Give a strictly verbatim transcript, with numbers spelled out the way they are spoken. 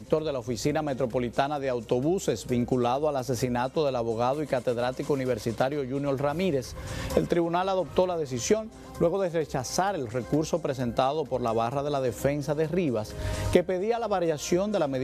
Director de la Oficina Metropolitana de Autobuses, vinculado al asesinato del abogado y catedrático universitario Junior Ramírez. El tribunal adoptó la decisión luego de rechazar el recurso presentado por la barra de la defensa de Rivas, que pedía la variación de la medida